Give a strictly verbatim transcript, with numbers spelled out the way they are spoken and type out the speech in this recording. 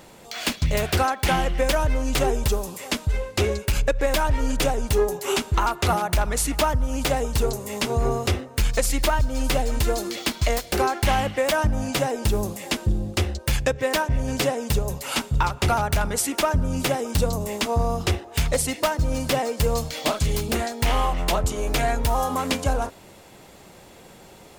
Ekata eperanu ijaijo, eperani ijaijo, akada mesipani ijaijo, esipani ijaijo. Ekata eperani ijaijo, eperani ijaijo, akada mesipani ijaijo, esipani ijaijo. Otingengo, otingengo mami jala.